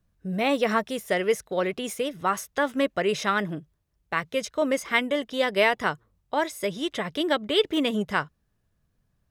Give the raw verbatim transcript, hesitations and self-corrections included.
मैं यहाँ की सर्विस क्वॉलिटी से वास्तव में परेशान हूँ। पैकेज को मिसहैंडल किया गया था और सही ट्रैकिंग अपडेट भी नहीं था।